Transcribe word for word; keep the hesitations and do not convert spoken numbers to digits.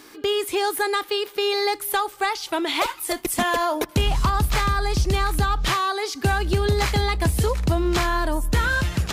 Bees, heels, and our feet look so fresh from head to toe. Feet all stylish, nails all polished. Girl, you looking like a supermodel. Stop